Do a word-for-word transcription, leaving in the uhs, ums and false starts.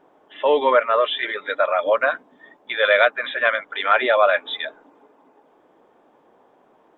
Fou governador civil de Tarragona i delegat d'ensenyament primari a València.